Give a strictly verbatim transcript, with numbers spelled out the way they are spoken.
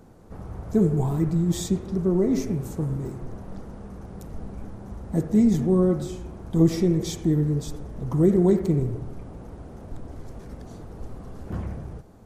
Then why do you seek liberation from me? At these words, Doshin experienced a great awakening.